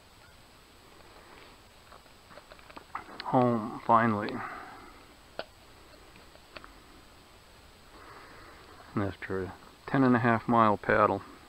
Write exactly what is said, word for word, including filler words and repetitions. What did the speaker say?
Home, finally. After a ten and a half mile paddle.